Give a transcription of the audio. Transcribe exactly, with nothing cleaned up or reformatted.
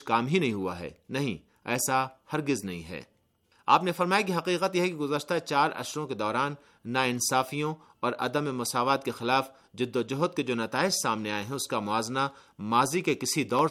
کام ہی نہیں ہوا ہے۔ نہیں، ایسا ہرگز نہیں ہے۔ آپ نے فرمایا کہ حقیقت یہ ہے کہ گزشتہ چار اشروں کے دوران ناانصافیوں اور عدم مساوات کے خلاف جد و جہد کے جو نتائج سامنے آئے ہیں، اس کا موازنہ ماضی کے کسی دور